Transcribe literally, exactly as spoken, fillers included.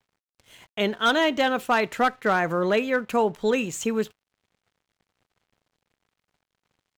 An unidentified truck driver later told police he was